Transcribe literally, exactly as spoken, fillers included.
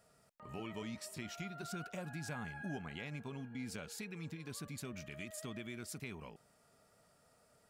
Volvo X C štirideset R-Design v omejeni ponudbi za sedemintrideset tisoč devetsto devetdeset evrov.